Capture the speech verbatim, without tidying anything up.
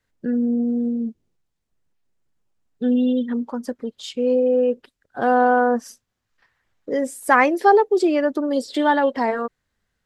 हम्म, हम्म, हम कौन सा पूछे? साइंस वाला पूछे, ये तो तुम हिस्ट्री वाला उठाए हो।